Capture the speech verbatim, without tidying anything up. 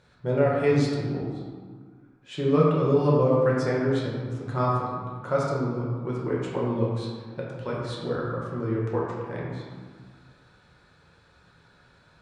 Men are his tools. She looked a little above Prince Andrew's head with the confident, accustomed look with which one looks at the place where her familiar portrait hangs.